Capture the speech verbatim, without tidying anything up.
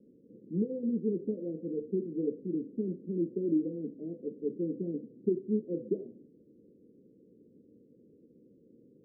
No one is in a assault rifle that's capable of shooting ten, twenty, thirty rounds off at the same time to shoot a death.